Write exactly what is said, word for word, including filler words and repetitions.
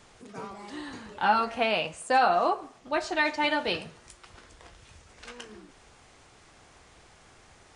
Okay, so what should our title be?